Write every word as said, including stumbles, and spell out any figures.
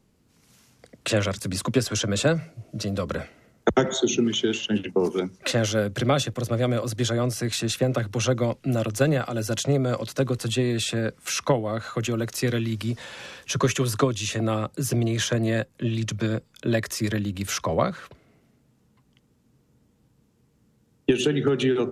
Księże arcybiskupie, słyszymy się? Dzień dobry. Tak, słyszymy się. Szczęść Boże. Księże prymasie, porozmawiamy o zbliżających się świętach Bożego Narodzenia, ale zacznijmy od tego, co dzieje się w szkołach. Chodzi o lekcje religii. Czy Kościół zgodzi się na zmniejszenie liczby lekcji religii w szkołach? Jeżeli chodzi o